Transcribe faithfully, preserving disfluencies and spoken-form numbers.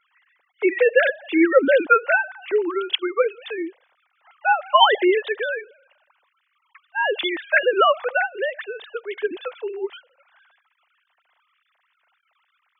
Do you remember that children's we went to about five years ago? As you fell in love with that Lexus that we couldn't afford.